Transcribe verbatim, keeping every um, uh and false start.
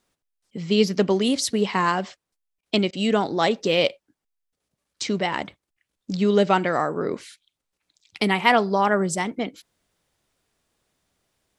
these are the beliefs we have. And if you don't like it, too bad. You live under our roof. And I had a lot of resentment.